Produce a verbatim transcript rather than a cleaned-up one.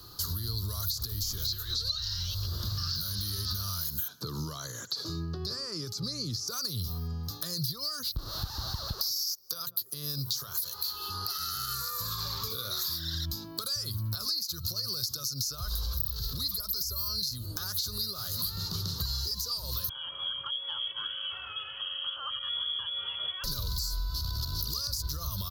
The Real Rock Station. Seriously? ninety-eight point nine The Riot. Hey, it's me, Sonny. And you're stuck in traffic. Ugh. But hey, at least your playlist doesn't suck. We've got the songs you actually like. It's all that notes. Less drama.